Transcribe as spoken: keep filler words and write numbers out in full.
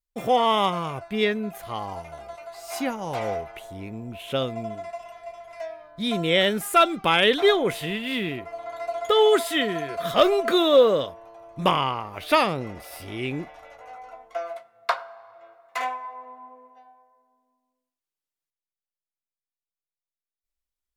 花边草，笑平生。一年三百六十日，都是横戈马上行。